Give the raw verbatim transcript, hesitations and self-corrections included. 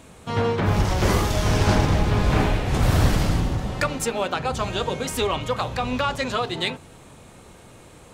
今次我為大家創造一部比少林足球更加精彩嘅電影。